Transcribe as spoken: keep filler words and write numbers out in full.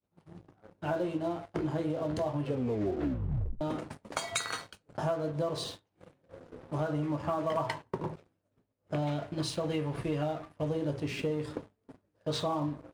علينا أن هيئ الله جل وعلا هذا الدرس وهذه المحاضرة نستضيف فيها فضيلة الشيخ عصام